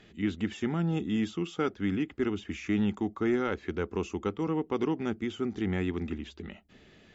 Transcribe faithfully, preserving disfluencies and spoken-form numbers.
Из Гефсимании Иисуса отвели к первосвященнику Каиафе, допрос у которого подробно описан тремя евангелистами.